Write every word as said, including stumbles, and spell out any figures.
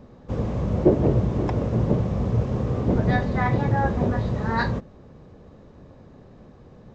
ご乗車ありがとうございました。